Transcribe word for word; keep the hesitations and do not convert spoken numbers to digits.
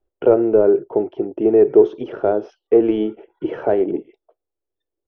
Randall, con quien tiene dos hijas, Ellie y Hailey.